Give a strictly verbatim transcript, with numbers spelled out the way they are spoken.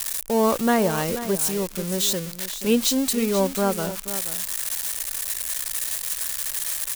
Or may I, with your permission, mention to your brother